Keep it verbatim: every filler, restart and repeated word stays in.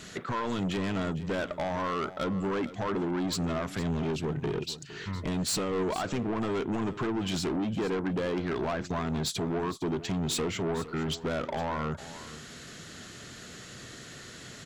Carl and Jana that are a great part of the reason that our family is what it is. And so I think one of the one of the privileges that we get every day here at Lifeline is to work with a team of social workers that are